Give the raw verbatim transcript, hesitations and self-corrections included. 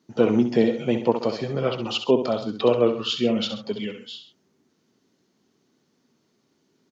permite la importación de las mascotas de todas las versiones anteriores.